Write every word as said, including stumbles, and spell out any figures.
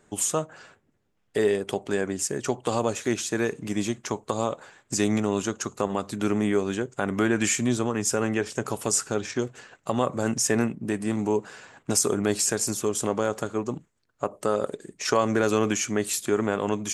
bulsa, e, toplayabilse çok daha başka işlere gidecek, çok daha zengin olacak, çok daha maddi durumu iyi olacak. Yani böyle düşündüğü zaman insanın gerçekten kafası karışıyor. Ama ben senin dediğin bu nasıl ölmek istersin sorusuna bayağı takıldım. Hatta şu an biraz onu düşünmek istiyorum. Yani onu